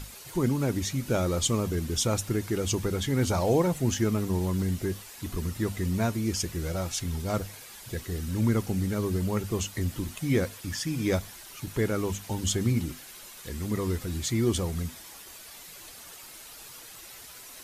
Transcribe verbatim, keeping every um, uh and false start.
Dijo en una visita a la zona del desastre que las operaciones ahora funcionan normalmente y prometió que nadie se quedará sin hogar, ya que el número combinado de muertos en Turquía y Siria supera los once mil. El número de fallecidos aumentó.